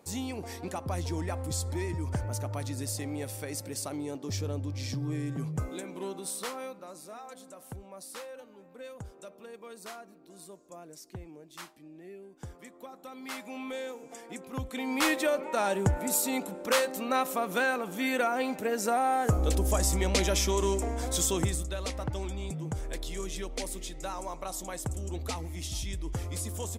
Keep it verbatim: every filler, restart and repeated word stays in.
Incapaz de olhar pro espelho, mas capaz de exercer minha fé, expressar minha dor chorando de joelho. Lembrou do sonho, das Audi, da fumaceira no breu, da playboyzada e dos opalhas queimando de pneu. Vi quatro amigos meus e pro crime de otário, vi cinco pretos na favela virar empresário. Tanto faz se minha mãe já chorou, se o sorriso dela tá tão lindo. É que hoje eu posso te dar um abraço mais puro, um carro vestido. E se fosse